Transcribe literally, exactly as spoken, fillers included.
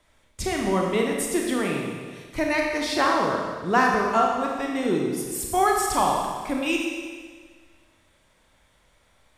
ten more minutes to dream. Connect the shower. Lather up with the news. Sports talk. Comedian.